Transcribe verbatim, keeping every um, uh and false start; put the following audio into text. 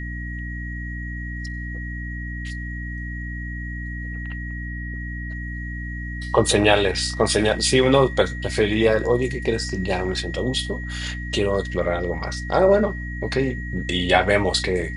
Con señales, con señales. Sí, uno pre- preferiría, el, oye, ¿qué crees que ya no me siento a gusto? Quiero explorar algo más. Ah, bueno, ok. Y ya vemos qué,